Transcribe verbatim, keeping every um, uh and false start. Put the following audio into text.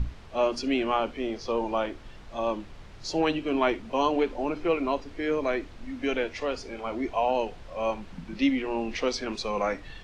uh, to me, in my opinion. So like um, someone you can like bond with on the field and off the field, like you build that trust, and like we all um, the D B room trust him. So like